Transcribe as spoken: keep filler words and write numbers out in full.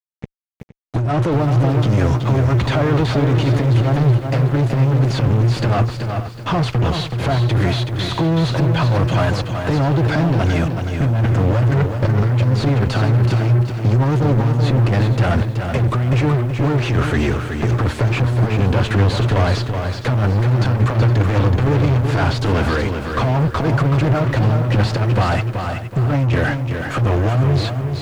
Without the ones like you, who have worked tirelessly to keep things running, everything would suddenly stop. Hospitals, factories, schools, and power plants, they all depend on you. No matter the weather, emergency, or time of time, you're the ones who get it done. At Grainger, we're here for you. With professional grade industrial supplies, count on real-time product availability and fast delivery. Call click grainger dot com, just stop by. Grainger, for the ones